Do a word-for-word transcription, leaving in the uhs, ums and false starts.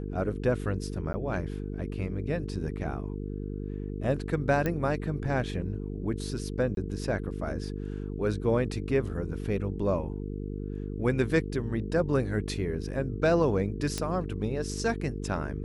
Out of deference to my wife, I came again to the cow, and combating my compassion, which suspended the sacrifice, was going to give her the fatal blow, when the victim, redoubling her tears and bellowing, disarmed me a second time.